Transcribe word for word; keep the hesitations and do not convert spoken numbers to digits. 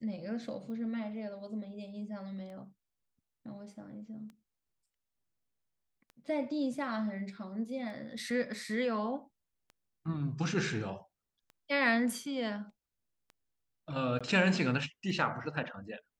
哪个首付是卖这个的？我怎么一点印象都没有？让我想一想，在地下很常见，石石油、嗯，不是石油，天然气，呃，天然气可能是地下不是太常见。